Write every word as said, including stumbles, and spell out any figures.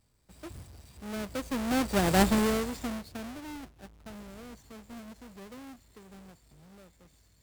ਮੈਂ ਤਾਂ ਸੁਣਨਾ ਜ਼ਿਆਦਾ ਹੋਇਆ ਵੀ ਸਾਨੂੰ ਸਾਹਮਣੇ ਅੱਖਾਂ ਹੋਇਆ ਇਸ ਕਰਕੇ ਅਸੀਂ ਜਿਹੜੇ ਤੇਰਾਂ ਲੱਤਾਂ ਲੈ ਕੇ